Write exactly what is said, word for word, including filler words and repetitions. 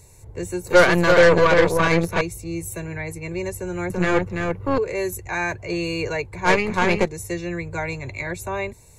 This is for this another, is for another water sign, Pisces, Sun, Moon, Rising, and Venus in the North, the Node, North Node, who is at a, like, having like, to make a decision regarding an air sign.